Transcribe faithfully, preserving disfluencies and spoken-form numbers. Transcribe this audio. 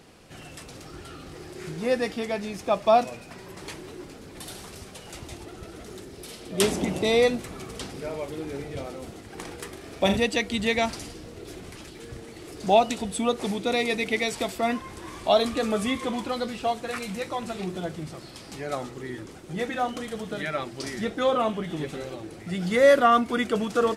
ये देखिएगा जी इसका पर, ये इसकी टेल, पंजे चेक कीजिएगा, बहुत ही खूबसूरत कबूतर है। ये देखिएगा इसका फ्रंट, और इनके मजीद कबूतरों का भी शौक करेंगे। ये कौन सा कबूतर है किंग साहब? ये रामपुरी है। ये भी रामपुरी कबूतर है? ये रामपुरी है। ये प्योर रामपुरी कबूतर है जी। ये रामपुरी कबूतर